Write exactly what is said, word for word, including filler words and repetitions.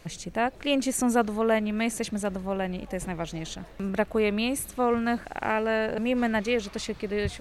Tak? Klienci są zadowoleni, my jesteśmy zadowoleni i to jest najważniejsze. Brakuje miejsc wolnych, ale miejmy nadzieję, że to się kiedyś